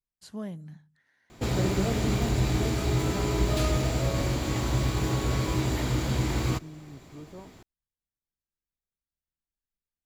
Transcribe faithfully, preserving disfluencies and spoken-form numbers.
Suena. Incluso